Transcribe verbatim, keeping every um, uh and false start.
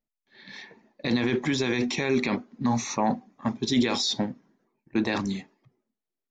Elle n'avait plus avec elle qu'un enfant, un petit garçon, le dernier.